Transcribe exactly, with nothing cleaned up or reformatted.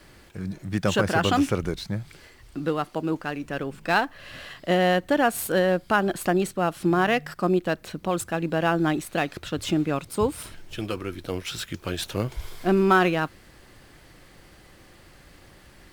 Witam Państwa bardzo serdecznie. Była pomyłka literówka. Teraz pan Stanisław Marek, Komitet Polska Liberalna i Strajk Przedsiębiorców. Dzień dobry, witam wszystkich Państwa. Maria